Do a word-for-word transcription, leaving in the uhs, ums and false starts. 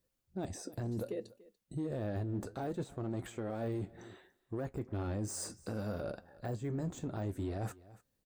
Nice. And good. Yeah, and I just want to make sure I recognize, uh, as you mentioned I V F,